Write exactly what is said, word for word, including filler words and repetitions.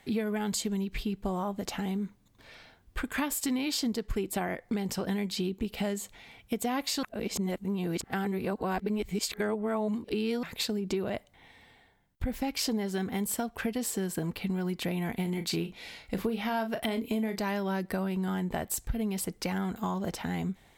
you're around too many people all the time. Procrastination depletes our mental energy because it's actually actually do it. Perfectionism and self-criticism can really drain our energy if we have an inner dialogue going on that's putting us down all the time.